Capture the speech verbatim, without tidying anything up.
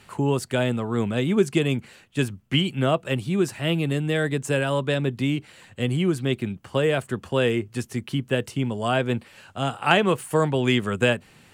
coolest guy in the room. He was getting just beaten up, and he was hanging in there against that Alabama D, and he was making play after play just to keep that team alive. And uh, I'm a firm believer that